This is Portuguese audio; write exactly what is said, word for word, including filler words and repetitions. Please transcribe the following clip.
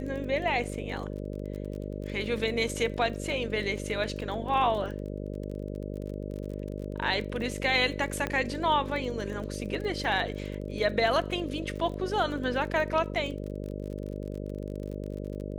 não envelhecem ela. Rejuvenescer pode ser, envelhecer eu acho que não rola. Aí por isso que a Ellie tá com essa cara de nova ainda. Eles não conseguiram deixar. E a Bella tem vinte e poucos anos, mas olha a cara que ela tem.